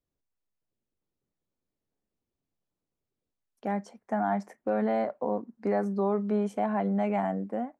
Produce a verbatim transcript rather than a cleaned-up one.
Gerçekten artık, böyle, o biraz zor bir şey hâline geldi.